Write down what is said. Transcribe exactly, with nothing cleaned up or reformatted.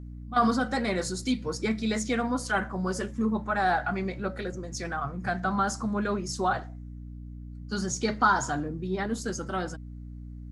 vamos a tener esos tipos. Y aquí les quiero mostrar cómo es el flujo para, a mí me, lo que les mencionaba, me encanta más como lo visual. Entonces, ¿qué pasa? Lo envían ustedes a través de